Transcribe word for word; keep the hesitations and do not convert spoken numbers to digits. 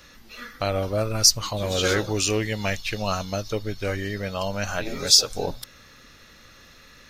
برابر رسم خانوادههای بزرگ مکه محمد را به دایه‌ای به نام حلیمه سپرد.